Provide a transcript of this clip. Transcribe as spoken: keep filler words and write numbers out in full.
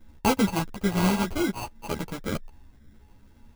I can talk to the presenter too, said the clicker.